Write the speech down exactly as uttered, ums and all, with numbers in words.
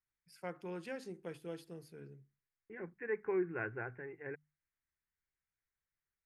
Biz farklı olacağı için ilk başta o açıdan söyledim. Yok, direkt koydular zaten.